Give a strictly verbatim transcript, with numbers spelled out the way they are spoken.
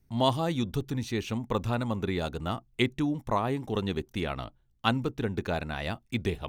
മഹായുദ്ധത്തിനുശേഷം പ്രധാനമന്ത്രിയാകുന്ന ഏറ്റവും പ്രായം കുറഞ്ഞ വ്യക്തിയാണ് അൻപത്തിരണ്ടുകാരനായ ഇദ്ദേഹം